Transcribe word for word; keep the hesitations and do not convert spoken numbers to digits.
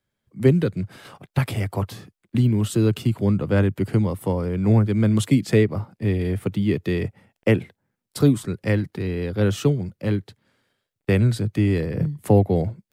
venter den. Og der kan jeg godt lige nu sidde og kigge rundt og være lidt bekymret for øh, nogle af dem, man måske taber, øh, fordi at øh, alt trivsel, alt øh, relation, alt dannelse, det øh, mm. foregår